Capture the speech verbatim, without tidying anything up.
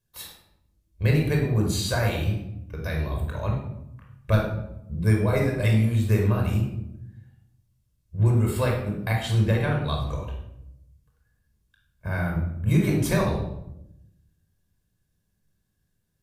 Many people would say that they love God, but the way that they use their money would reflect that actually they don't love God. Um, you can tell